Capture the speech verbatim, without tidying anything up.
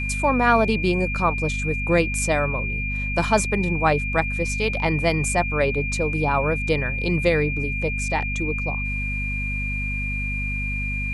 This formality being accomplished with great ceremony, the husband and wife breakfasted and then separated till the hour of dinner, invariably fixed at two o'clock.